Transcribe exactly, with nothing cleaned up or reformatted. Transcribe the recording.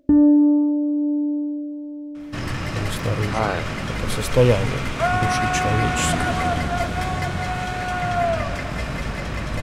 Снаружи. Это состояние души человеческой.